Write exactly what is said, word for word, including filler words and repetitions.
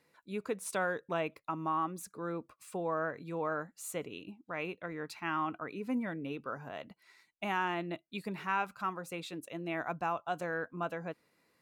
You could start like a mom's group for your city, right? Or your town, or even your neighborhood. And you can have conversations in there about other motherhood